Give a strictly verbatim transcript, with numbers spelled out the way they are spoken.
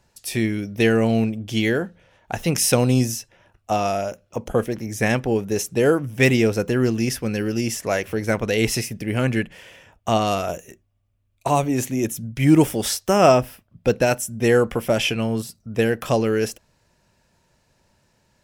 to their own gear. I think Sony's uh, a perfect example of this. Their videos that they release when they release, like, for example, the A sixty-three hundred, uh, obviously it's beautiful stuff, but that's their professionals, their colorist.